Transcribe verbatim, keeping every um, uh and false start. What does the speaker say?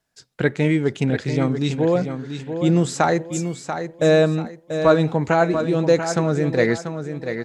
para quem vive aqui na região de Lisboa, e no site, e no site um, podem comprar e onde é que são as entregas. São as entregas.